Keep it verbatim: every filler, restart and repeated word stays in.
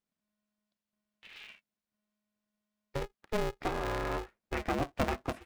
僕がなんかもっと抱っこ